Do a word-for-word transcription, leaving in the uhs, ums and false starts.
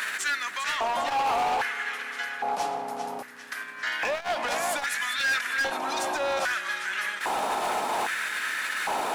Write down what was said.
in the ball. Ever since my left leg was done.